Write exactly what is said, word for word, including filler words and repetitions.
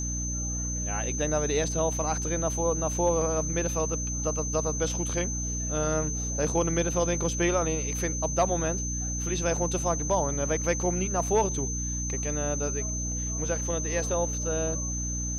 Ja, ik denk dat we de eerste helft van achterin naar voren, naar voren op het middenveld, dat dat, dat dat best goed ging. Uh, dat je gewoon het middenveld in kon spelen. Alleen ik vind op dat moment verliezen wij gewoon te vaak de bal. En uh, wij, wij komen niet naar voren toe. Kijk, en, uh, dat ik, ik moet zeggen, ik vond dat de eerste helft uh,